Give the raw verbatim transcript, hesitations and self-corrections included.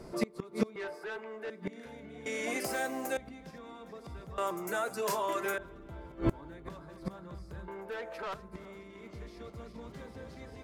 توی زندگی زندگی که واسه غم نداره با نگاهت منو زنده کردی که شد از